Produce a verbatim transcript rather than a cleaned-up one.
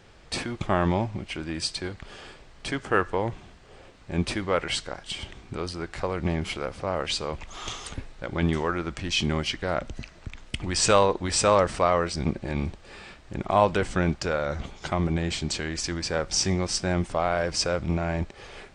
two caramel, which are these two, two purple, and two butterscotch. Those are the color names for that flower, so that when you order the piece, you know what you got. We sell we sell our flowers in in, in all different uh, combinations here. You see we have single stem, five, seven, nine.